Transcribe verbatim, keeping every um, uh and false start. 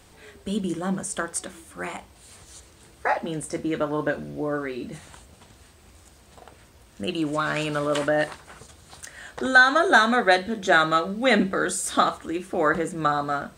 Baby llama starts to fret. Fret means to be a little bit worried. Maybe whine a little bit. Llama, llama, red pajama, whimpers softly for his mama.